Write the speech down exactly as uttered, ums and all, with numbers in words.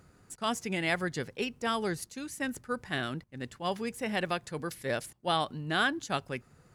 costing an average of eight dollars and two cents per pound in the twelve weeks ahead of October fifth, while non-chocolate